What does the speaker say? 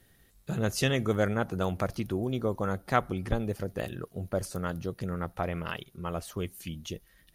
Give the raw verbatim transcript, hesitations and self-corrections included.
La nazione è governata da un partito unico con a capo il Grande Fratello, un personaggio che non appare mai, ma la sua effigie